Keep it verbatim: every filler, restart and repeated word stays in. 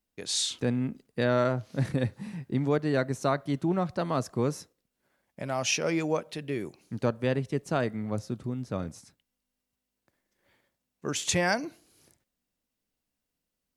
Yes. Denn er, ihm wurde ja gesagt, geh du nach Damaskus. And I'll show you what to do. Und dort werde ich dir zeigen, was du tun sollst. Verse ten.